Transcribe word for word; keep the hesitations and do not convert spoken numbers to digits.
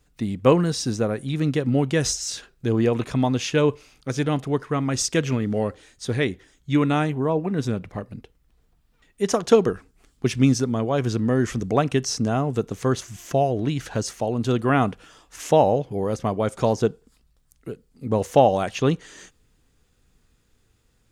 The bonus is that I even get more guests. They'll be able to come on the show as they don't have to work around my schedule anymore. So hey, you and I, we're all winners in that department. It's October, which means that my wife has emerged from the blankets now that the first fall leaf has fallen to the ground. Fall, or as my wife calls it, well, fall actually,